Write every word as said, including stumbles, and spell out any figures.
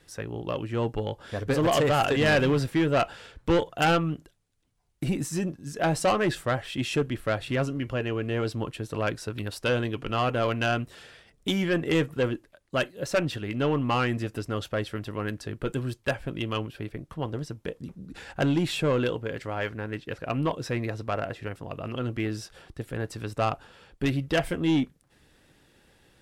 say, well, that was your ball. There's a, a lot of, of that. Yeah, there was a few of that. But um, he's in, uh, Sane's fresh. He should be fresh. He hasn't been playing anywhere near as much as the likes of, you know, Sterling or Bernardo. And um, even if there, like, essentially, no one minds if there's no space for him to run into. But there was definitely moments where you think, come on, there is a bit, at least show a little bit of drive and energy. I'm not saying he has a bad attitude or anything like that. I'm not going to be as definitive as that. But he definitely